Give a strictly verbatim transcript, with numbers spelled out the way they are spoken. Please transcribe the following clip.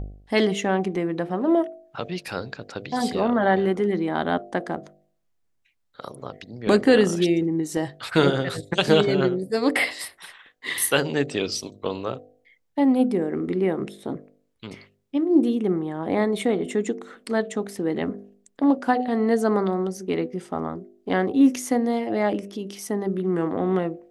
Hele şu anki devirde falan ama Tabii kanka, tabii ki sanki ya. onlar halledilir ya, rahatta kal. Allah bilmiyorum ya Bakarız işte. yeğenimize. Bakarız. Yeğenimize bakarız. Sen ne diyorsun bu konuda? Ben ne diyorum biliyor musun? Hı. Emin değilim ya. Yani şöyle, çocukları çok severim. Ama kal hani ne zaman olması gerekli falan. Yani ilk sene veya ilk iki sene bilmiyorum olmayabilir.